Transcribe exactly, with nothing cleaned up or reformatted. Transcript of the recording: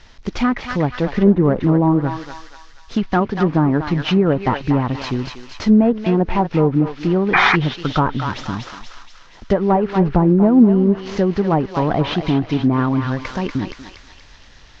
The tax collector could endure it no longer. He felt a desire to jeer at that beatitude, to make Anna Pavlovna feel that she had forgotten herself, that life was by no means so delightful as she fancied now in her excitement.